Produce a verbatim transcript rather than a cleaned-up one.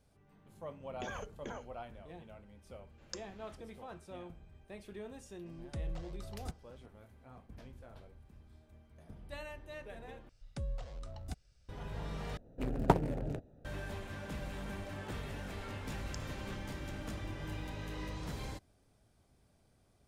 from what I from what I know. Yeah. You know what I mean? So yeah, no, it's gonna be cool. fun. So yeah. thanks for doing this, and yeah. and we'll do some more. Pleasure, man. Oh, anytime, buddy. Da, da, da, da, da.